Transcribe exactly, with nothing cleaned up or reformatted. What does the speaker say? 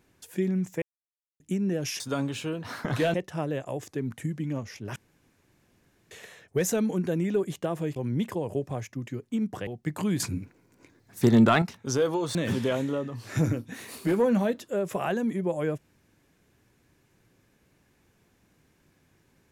Filmfest in der Dankeschön. Gernetthalle auf dem Tübinger Schlacht. Wessam und Danilo, ich darf euch vom Mikro-Europa-Studio im Breo begrüßen. Vielen Dank. Servus nee. für die Einladung. Wir wollen heute äh, vor allem über euer